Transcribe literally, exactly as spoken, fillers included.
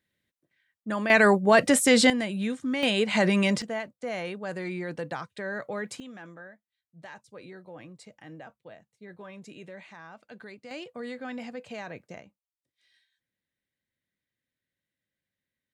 No matter what decision that you've made heading into that day, whether you're the doctor or a team member, that's what you're going to end up with. You're going to either have a great day or you're going to have a chaotic day.